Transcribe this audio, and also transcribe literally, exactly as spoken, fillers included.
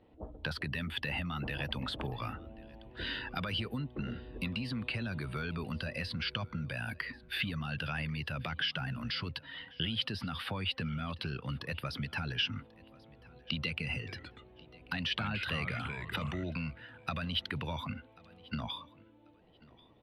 das gedämpfte Hämmern der Rettungsbohrer. Aber hier unten, in diesem Kellergewölbe unter Essen-Stoppenberg, vier mal drei Meter Backstein und Schutt, riecht es nach feuchtem Mörtel und etwas Metallischem. Die Decke hält. Ein Stahlträger, verbogen, aber nicht gebrochen. Noch.